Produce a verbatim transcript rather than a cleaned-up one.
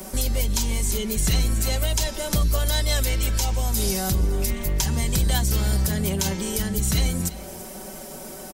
Ni bedi ese ni sente repepe mokona ni amedi pabo mi ya. Ameni daswa kani radia ni sente.